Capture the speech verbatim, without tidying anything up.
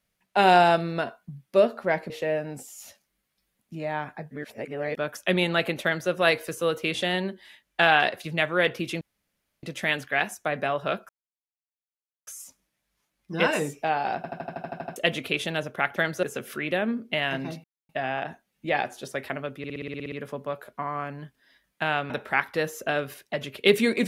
Um, book recommendations. Yeah, I've been regular books. I mean, like in terms of like facilitation, uh, if you've never read Teaching to Transgress by Bell Hooks, no, it's, uh, education as a practice terms of freedom, and okay. uh, yeah, it's just like kind of a beautiful, beautiful book on um, the practice of education. If you if